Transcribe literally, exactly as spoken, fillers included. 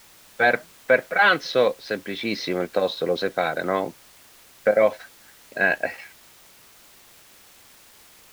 Per, per pranzo, semplicissimo, il toast lo sai fare, no? Però, eh,